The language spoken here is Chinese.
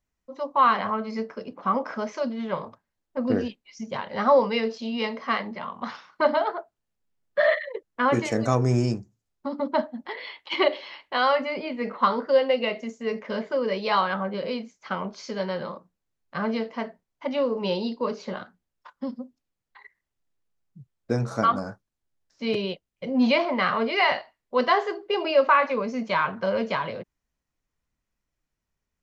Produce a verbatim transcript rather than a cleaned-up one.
说错话，然后就是咳狂咳嗽的这种，那估对，计就是假的。然后我没有去医院看，你知道吗？然后就是。就全靠命硬。然后就一直狂喝那个就是咳嗽的药，然后就一直常吃的那种，然后就他他就免疫过去了。真狠呐、对，你觉得很难？我觉得我当时并没有发觉我是甲得了甲流。